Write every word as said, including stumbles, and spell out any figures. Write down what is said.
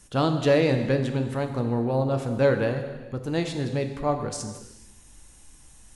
John Jay and Benjamin Franklin were well enough in their day, but the nation has made progress since